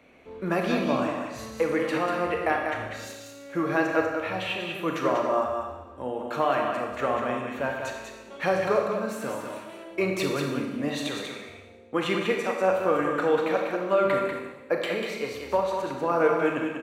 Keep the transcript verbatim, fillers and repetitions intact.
Maggie Myers, a retired actress who has a passion for drama, or kind of drama in fact, has gotten herself into a new mystery. When she picks up that phone and calls Captain Logan, a case is busted wide open